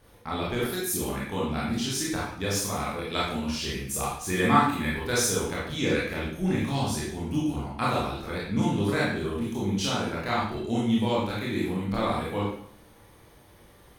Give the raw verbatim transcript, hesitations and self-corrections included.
alla perfezione con la necessità di astrarre la conoscenza. Se le macchine potessero capire che alcune cose conducono ad altre, non dovrebbero ricominciare da capo ogni volta che devono imparare qualcosa.